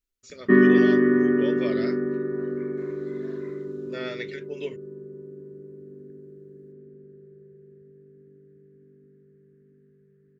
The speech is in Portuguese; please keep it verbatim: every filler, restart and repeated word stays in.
assinatura lá do alvará na, naquele condomínio.